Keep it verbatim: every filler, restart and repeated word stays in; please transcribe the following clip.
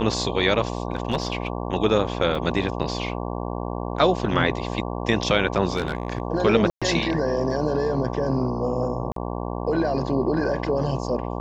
الصغيرة في في مصر موجودة في مدينة نصر أو في المعادي، في اتنين تشاينا تاونز هناك انا كل ليا ما مكان تمشي. كده، يعني انا ليا مكان. آه، قول لي على طول، قول لي الاكل وانا هتصرف.